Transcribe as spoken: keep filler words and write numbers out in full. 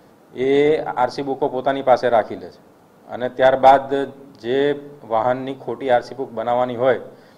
એ RC બુકો પોતાની પાસે રાખી લે છે અને ત્યારબાદ જે વાહનની ખોટી આરસી બુક બનાવવાની હોય